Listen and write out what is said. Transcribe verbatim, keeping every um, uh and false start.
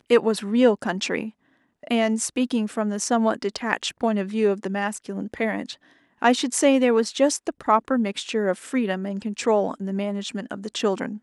It was real country, and speaking from the somewhat detached point of view of the masculine parent, I should say there was just the proper mixture of freedom and control in the management of the children.